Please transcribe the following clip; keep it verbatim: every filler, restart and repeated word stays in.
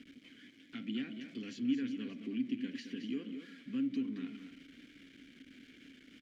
Aviat, les mires de la política exterior van tornar.